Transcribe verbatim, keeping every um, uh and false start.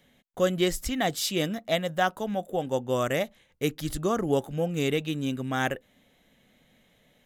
Conjestina Chieng en dhako mokwongo gore e kit goruok mong'ere gi nying mar